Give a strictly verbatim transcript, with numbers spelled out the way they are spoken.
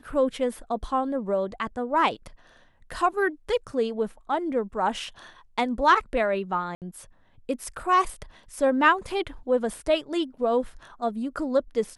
encroaches upon the road at the right, covered thickly with underbrush and blackberry vines, its crest surmounted with a stately growth of eucalyptus